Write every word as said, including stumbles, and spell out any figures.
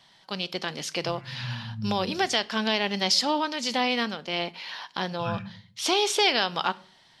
ここに行ってたんですけど、もう今じゃ考えられない昭和の時代なので、あの、先生がもうあ